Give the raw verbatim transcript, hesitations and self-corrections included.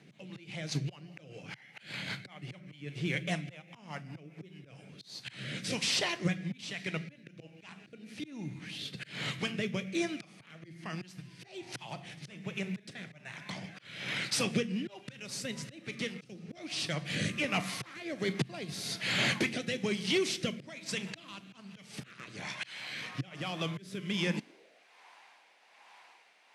only has one door. God help me in here. And there are no windows. So Shadrach, Meshach, and Abednego got confused. When they were in the fiery furnace, they thought they were in the tabernacle. So with no better sense, they began to worship in a fiery place because they were used to praising God under fire. Y'all are missing me in